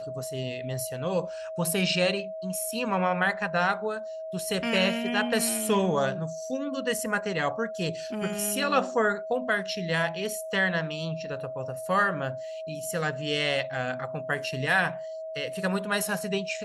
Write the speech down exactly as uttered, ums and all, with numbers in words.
que você mencionou, você gere em cima uma marca d'água do C P F hum. da pessoa, no fundo desse material. Por quê? Porque hum. se ela for compartilhar externamente da tua plataforma, e se ela vier a, a compartilhar, é, fica muito mais fácil identificar